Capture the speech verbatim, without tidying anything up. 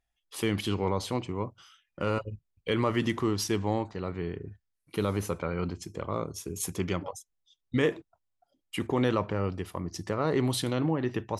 fait une petite relation, tu vois. Euh, Elle m'avait dit que c'est bon, qu'elle avait, qu'elle avait sa période, et cetera. C'est- C'était bien passé. Mais tu connais la période des femmes, et cetera. Émotionnellement, elle n'était pas